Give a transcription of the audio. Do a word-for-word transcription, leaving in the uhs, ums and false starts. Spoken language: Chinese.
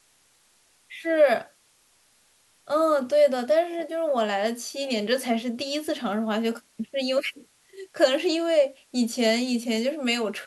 是，嗯，对的，但是就是我来了七年，这才是第一次尝试滑雪，可能是因为，可能是因为以前以前就是没有车，